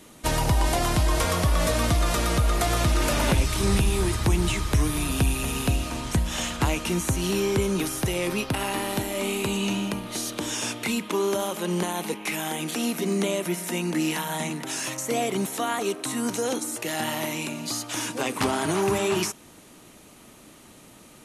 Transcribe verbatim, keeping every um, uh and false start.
I can hear it when you breathe, I can see it in your starry eyes. People of another kind, leaving everything behind, setting fire to the skies like runaways.